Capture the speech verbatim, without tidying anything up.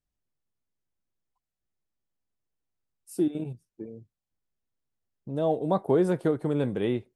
Sim, sim. Não, uma coisa que eu, que eu me lembrei.